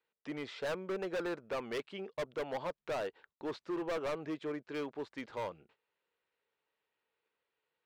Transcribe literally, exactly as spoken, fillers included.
তিনি শ্যাম বেনেগালের the making of the মহাত্মায় Kasturba Gandhi চরিত্রে উপস্থিত হন।